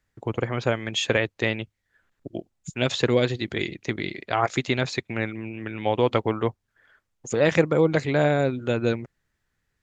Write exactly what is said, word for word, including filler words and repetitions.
وتروحي مثلا من الشارع التاني، وفي نفس الوقت تبقي تبقي عافيتي نفسك من الم- من الموضوع ده كله. وفي الاخر بقى يقول لك لا، ده ده